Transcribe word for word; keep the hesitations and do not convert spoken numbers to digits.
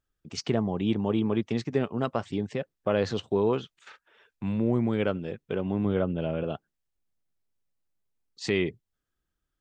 que es que era morir, morir, morir. Tienes que tener una paciencia para esos juegos pf, muy, muy grande, pero muy, muy grande, la verdad. Sí,